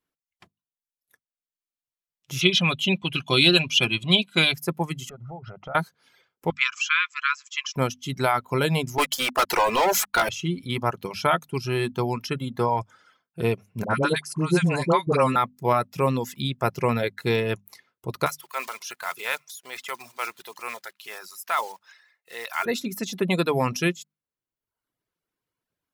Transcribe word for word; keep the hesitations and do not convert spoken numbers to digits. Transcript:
W dzisiejszym odcinku tylko jeden przerywnik. Chcę powiedzieć o dwóch rzeczach. Po pierwsze, wyraz wdzięczności dla kolejnej dwójki patronów, Kasi i Bartosza, którzy dołączyli do y, nadal ekskluzywnego grona patronów i patronek y, podcastu Kanban przy kawie. W sumie chciałbym chyba, żeby to grono takie zostało, y, ale jeśli chcecie do niego dołączyć,